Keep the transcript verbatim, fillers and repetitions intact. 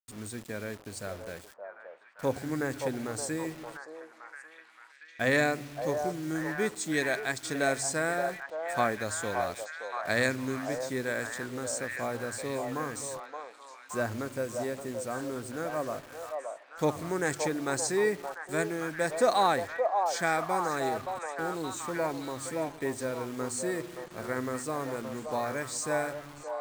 özümüzü gərək düzəldək. Toxumun əkilməsi, əgər toxum münbit yerə əkilərsə, faydası olar. Əgər münbit yerə əkilməzsə, faydası olmaz. Zəhmət, əziyyət insanın özünə qalar. Toxumun əkilməsi və növbəti ay, Şəban ayı, onun sulanması, becərilməsi Ramazan-ı mübarəksə,